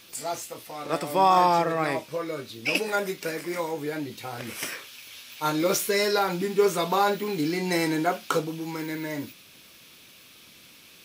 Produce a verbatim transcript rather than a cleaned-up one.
Rastafari. Rastafari. Apology. No ngangigxeka iYehova uyandithanda. Andilosela ngibinto zabantu ndilinene ndabugqiba ubumenemene.